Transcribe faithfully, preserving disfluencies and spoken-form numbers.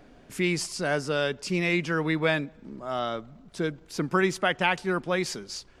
feasts. As a teenager, we went uh, to some pretty spectacular places.